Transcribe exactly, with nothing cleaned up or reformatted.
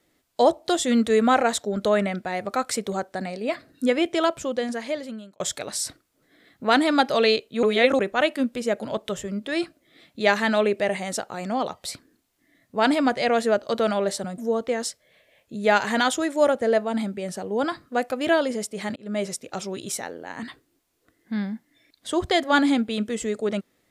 Otto syntyi marraskuun toinen päivä kaksituhattaneljä ja vietti lapsuutensa Helsingin Koskelassa. Vanhemmat oli juuri parikymppisiä, kun Otto syntyi, ja hän oli perheensä ainoa lapsi. Vanhemmat erosivat Oton ollessa noin vuotias, ja hän asui vuorotellen vanhempiensa luona, vaikka virallisesti hän ilmeisesti asui isällään. Hmm. Suhteet vanhempiin pysyi kuitenkin